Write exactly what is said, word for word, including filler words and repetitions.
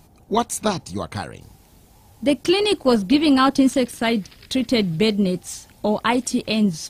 What's that you are carrying? The clinic was giving out insecticide-treated bed nets, or I T Ns,